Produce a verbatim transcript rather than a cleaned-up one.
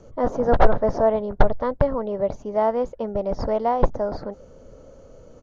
Ha sido profesor en importantes universidades en Venezuela, Estados Unidos.